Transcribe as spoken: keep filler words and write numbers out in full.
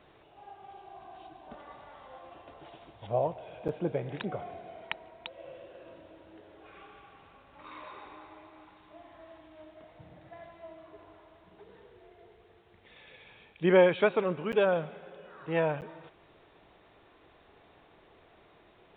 Wort des lebendigen Gottes. Liebe Schwestern und Brüder, der